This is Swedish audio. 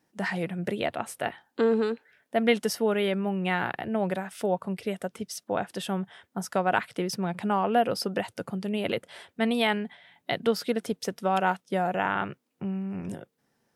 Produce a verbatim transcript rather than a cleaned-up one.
det här är ju den bredaste. Mm-hmm. Den blir lite svår att ge många, några få konkreta tips på eftersom man ska vara aktiv i så många kanaler och så brett och kontinuerligt. Men igen, då skulle tipset vara att göra mm,